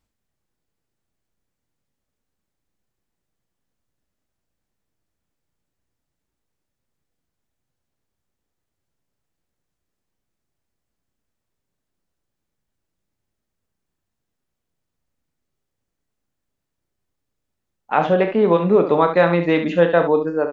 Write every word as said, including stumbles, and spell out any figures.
আসলে কি বন্ধু, তোমাকে আমি যে বিষয়টা বলতে চাচ্ছি